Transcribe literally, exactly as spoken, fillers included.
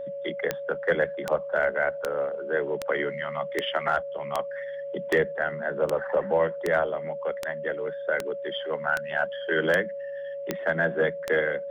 szűkítik ezt a keleti határát az Európai Uniónak és a nátónak. Itt értem ez alatt a balti államokat, Lengyelországot és Romániát főleg, hiszen ezek